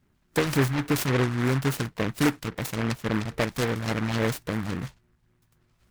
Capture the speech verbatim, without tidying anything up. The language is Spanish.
Todos los buques sobrevivientes al conflicto pasaron a formar parte de la Armada Española.